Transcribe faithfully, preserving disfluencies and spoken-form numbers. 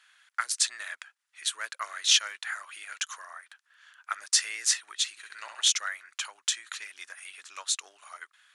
As to Neb, his red eyes showed how he had cried, and the tears which he could not restrain told too clearly that he had lost all hope.